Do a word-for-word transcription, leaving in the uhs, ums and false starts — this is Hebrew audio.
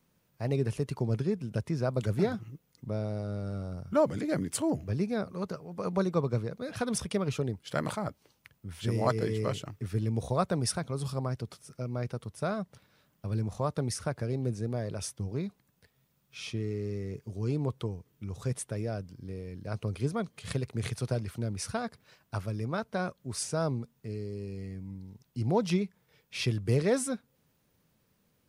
היה נגד אתלטיקו מדריד, לדעתי זה היה בגביע. לא, בליגה הם ניצחו. בליגה, לא יודע, בליגה או בגביע. אחד המשחקים הראשונים. שתיים אחת. שמורטה ישבה שם. ולמחרת המשחק, לא זוכר מה הייתה התוצאה, אבל למחרת המשחק, קרים בנזמה העלה סטורי, שרואים אותו לוחץ את היד לאנטואן גריזמן, כחלק מחיצות היד לפני המשחק, אבל למטה הוא שם אימוג'י של ברז,